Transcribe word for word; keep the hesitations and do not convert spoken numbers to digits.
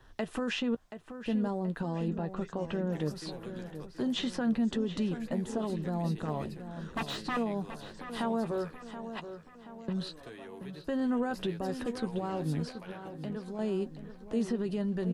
At first she was in melancholy by quick alternatives. Then she sunk into a deep and settled melancholy, which still, however, has been interrupted by fits of wildness, and of late these have again been